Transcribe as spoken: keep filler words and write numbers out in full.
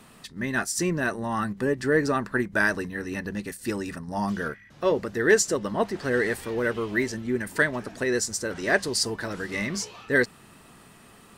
It may not seem that long, but it drags on pretty badly near the end to make it feel even longer. Oh, but there is still the multiplayer if for whatever reason you and a friend want to play this instead of the actual Soul Calibur games. There's